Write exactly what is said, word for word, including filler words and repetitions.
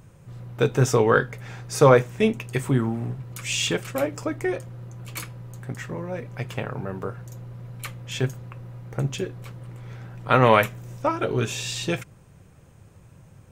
that this will work. So I think if we shift right click it, control right, I can't remember. Shift punch it. I don't know, I thought it was shift.